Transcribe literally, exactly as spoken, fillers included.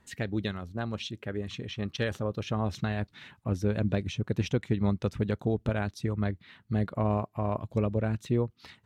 Skype ugyanaz, nem? Most kevés és ilyen csereszavatosan használják az emberek is őket, és tök, hogy mondtad, hogy a kooperáció, meg, meg a, a, a kollaboráció.